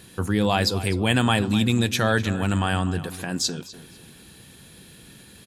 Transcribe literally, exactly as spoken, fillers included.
realize, okay, when am I leading the charge and when am I on the defensive?